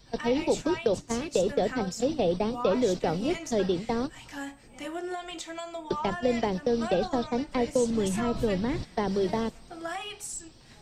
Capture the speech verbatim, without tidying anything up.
Họ thấy một bước đột phá để trở thành thế hệ đáng để lựa chọn nhất thời điểm đó. Được đặt lên bàn cân để so sánh iPhone mười hai Pro Max và mười ba.